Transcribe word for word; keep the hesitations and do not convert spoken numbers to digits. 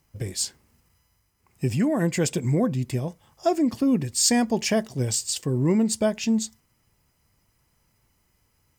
base. If you are interested in more detail, I've included sample checklists for room inspections,